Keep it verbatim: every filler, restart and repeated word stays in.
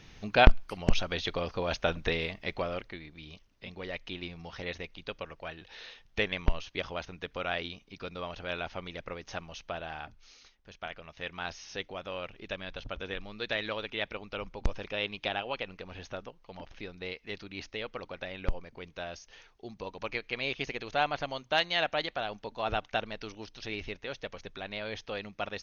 Nunca, como sabéis, yo conozco bastante Ecuador, que viví en Guayaquil y Mujeres de Quito, por lo cual tenemos, viajo bastante por ahí y cuando vamos a ver a la familia aprovechamos para, pues para conocer más Ecuador y también otras partes del mundo. Y también luego te quería preguntar un poco acerca de Nicaragua, que nunca hemos estado como opción de, de turisteo, por lo cual también luego me cuentas un poco. Porque que me dijiste que te gustaba más la montaña, la playa, para un poco adaptarme a tus gustos y decirte, hostia, pues te planeo esto en un par de